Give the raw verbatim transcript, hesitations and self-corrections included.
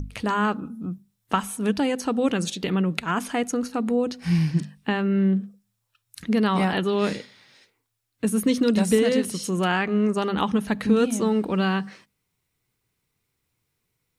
klar, was wird da jetzt verboten? Also steht ja immer nur Gasheizungsverbot. ähm, genau, ja. also es ist nicht nur die das Bild sozusagen, sondern auch eine Verkürzung nee. oder